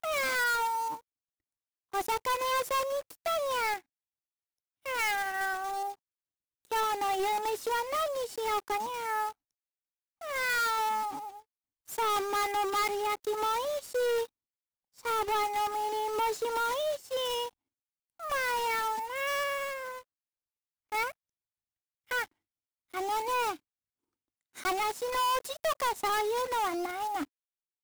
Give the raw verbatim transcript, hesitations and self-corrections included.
お魚屋さんに来たにゃ。今日の夕飯は何にしようかにゃ。サンマの丸焼きもいいし、サバのみりん干しもいいし、迷うなぁ。あ、あのね、話のオチとかそういうのはないの。